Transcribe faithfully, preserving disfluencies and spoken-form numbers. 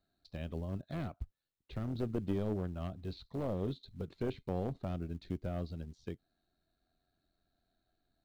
standalone app. Terms of the deal were not disclosed, but Fishbowl, founded in two thousand six,